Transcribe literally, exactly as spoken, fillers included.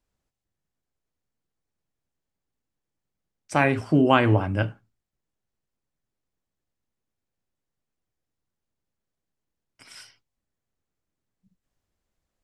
在户外玩的，